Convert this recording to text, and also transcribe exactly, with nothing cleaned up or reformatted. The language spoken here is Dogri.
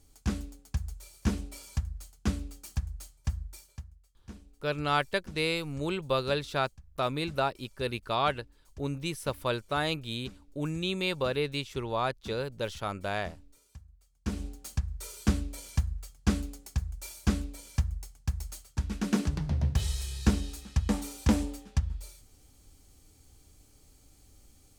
कर्नाटक दे मुलबगल शा तमिल दा इक रिकार्ड उं'दी सफलताएं गी उन्निमें ब'रे दी शुरुआत च दर्शांदा ऐ।